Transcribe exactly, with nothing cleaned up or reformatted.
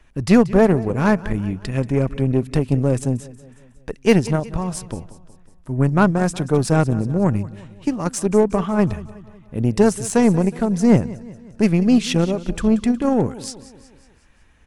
A deal better would I pay you to have the opportunity of taking lessons, but it is not possible. For when my master goes out in the morning, he locks the door behind him, and he does the same when he comes in, leaving me shut up between two doors.